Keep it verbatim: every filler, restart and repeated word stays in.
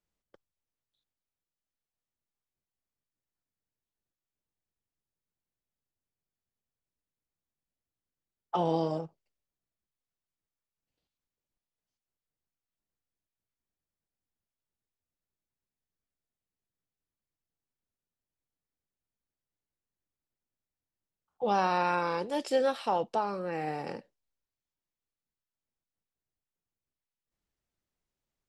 哦，哇，那真的好棒哎！